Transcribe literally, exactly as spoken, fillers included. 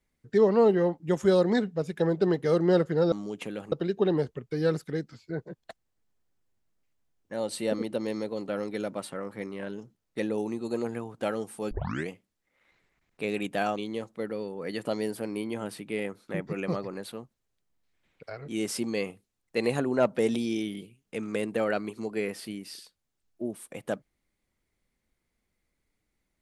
No, yo, yo fui a dormir, básicamente me quedé dormido al final de Mucho los... la película y me desperté ya a los créditos. No, sí, a mí también me contaron que la pasaron genial, que lo único que no les gustaron fue que, que gritaban niños, pero ellos también son niños, así que no hay problema con eso. Claro. Y decime, ¿tenés alguna peli en mente ahora mismo que decís, uff, esta